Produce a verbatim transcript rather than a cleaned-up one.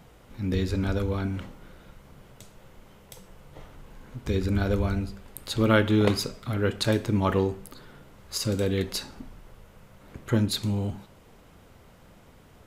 and there's another one, there's another one. So what I do is I rotate the model so that it prints more.